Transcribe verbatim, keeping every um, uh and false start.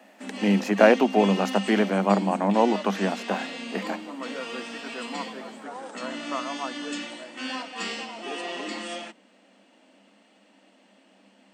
Niin sitä etupuolella sitä pilveä varmaan on ollut tosiaan sitä ehkä